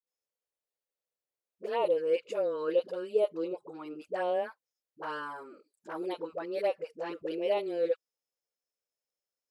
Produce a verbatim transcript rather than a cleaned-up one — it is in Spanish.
Claro, de hecho, el otro día tuvimos como invitada a, a una compañera que está en primer año de